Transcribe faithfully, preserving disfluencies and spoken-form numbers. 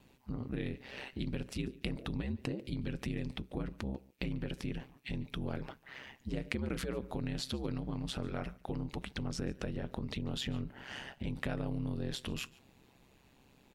¿no? De invertir en tu mente, invertir en tu cuerpo e invertir en tu alma. ¿Y a qué me refiero con esto? Bueno, vamos a hablar con un poquito más de detalle a continuación en cada uno de estos